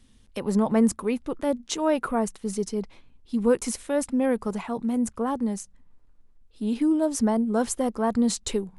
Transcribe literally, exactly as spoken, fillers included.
It was not men's grief but their joy Christ visited. He worked his first miracle to help men's gladness. He who loves men loves their gladness too.